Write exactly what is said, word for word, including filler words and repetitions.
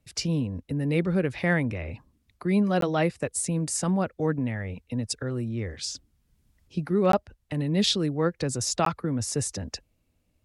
fifteen, in the neighborhood of Haringey, Green led a life that seemed somewhat ordinary in its early years. He grew up and initially worked as a stockroom assistant,